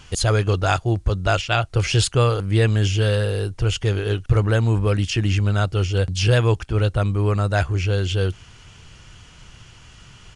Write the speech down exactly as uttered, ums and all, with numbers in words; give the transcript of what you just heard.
całego dachu, poddasza. To wszystko wiemy, że troszkę problemów, bo liczyliśmy na to, że drzewo, które tam było na dachu, że, że